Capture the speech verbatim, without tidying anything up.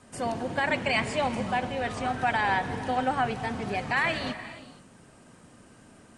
Buscar recreación, buscar diversión para todos los habitantes de acá y